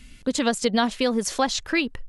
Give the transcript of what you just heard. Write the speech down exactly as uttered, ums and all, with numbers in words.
Which of us did not feel his flesh creep?